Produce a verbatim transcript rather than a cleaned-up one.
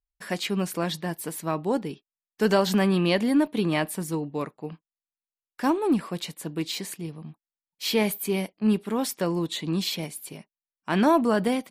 хочу наслаждаться свободой, то должна немедленно приняться за уборку. Кому не хочется быть счастливым? Счастье не просто лучше несчастья. Оно обладает